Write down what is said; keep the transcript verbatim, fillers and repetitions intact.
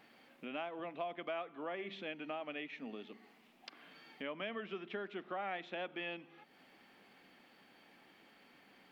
Tonight we're going to talk about grace and denominationalism. You know, members of the Church of Christ have been